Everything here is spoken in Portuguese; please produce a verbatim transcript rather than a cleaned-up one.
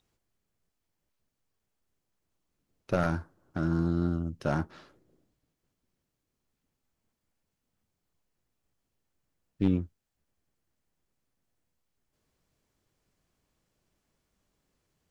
Tá. Ah, tá. Sim.